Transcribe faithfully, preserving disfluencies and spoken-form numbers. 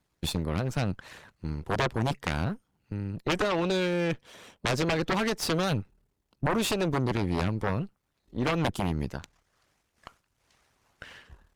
주신 걸 항상 음, 보다 보니까 음, 일단 오늘 마지막에 또 하겠지만 모르시는 분들을 위해 한번 이런 느낌입니다.